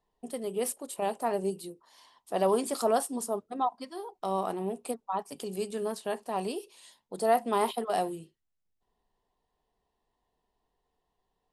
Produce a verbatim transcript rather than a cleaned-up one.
انت نجرسكو اتفرجت على فيديو. فلو انت خلاص مصممة وكده، اه انا ممكن ابعتلك الفيديو اللي انا اتفرجت عليه، وطلعت معايا حلوة قوي.